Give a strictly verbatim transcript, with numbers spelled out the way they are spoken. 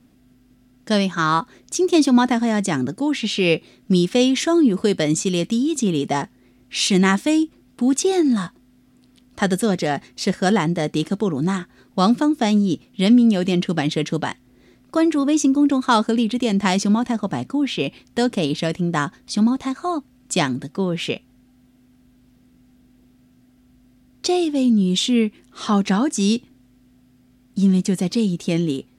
各位好，今天熊猫太后要讲的故事是米菲双语绘本系列第一集里的史纳菲不见了。它的作者是荷兰的迪克·布鲁纳，王芳翻译，人民邮电出版社出版。关注微信公众号和荔枝电台熊猫太后摆故事，都可以收听到熊猫太后讲的故事。这位女士好着急，因为就在这一天里，